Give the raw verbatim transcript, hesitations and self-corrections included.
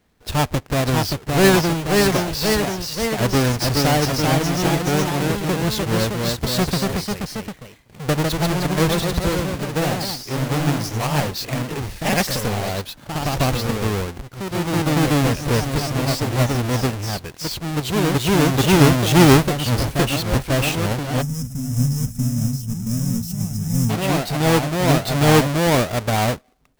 topic that is greater than ever in society, specifically, but it's one of the most important events in women's lives and affects their lives across the board, including their fitness and healthy living habits. Which means you, you, you, as a professional, need to know more, to know more about